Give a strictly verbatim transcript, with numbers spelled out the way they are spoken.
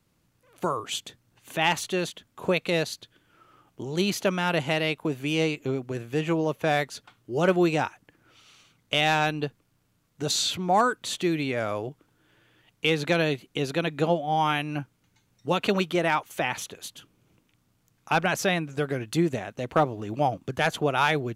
first. Fastest, quickest, least amount of headache with V A, with visual effects. What have we got? And the Smart Studio is gonna is gonna go on what can we get out fastest. I'm not saying that they're going to do that. They probably won't, but that's what I would